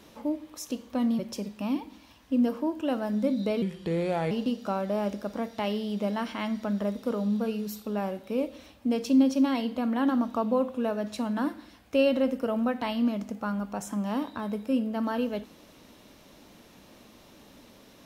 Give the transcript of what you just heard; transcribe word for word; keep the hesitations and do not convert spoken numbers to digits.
Hook stick பண்ணி வச்சுருக்கேன். இந்த ஹூக்கில் வந்து பெல்ட்டு, ஐடி கார்டு, அதுக்கப்புறம் டை இதெல்லாம் ஹேங் பண்ணுறதுக்கு ரொம்ப யூஸ்ஃபுல்லாக இருக்குது. இந்த சின்ன சின்ன ஐட்டம்லாம் நம்ம கபோர்ட்குள்ளே வச்சோன்னா தேடுறதுக்கு ரொம்ப டைம் எடுத்துப்பாங்க பசங்க. அதுக்கு இந்த மாதிரி வ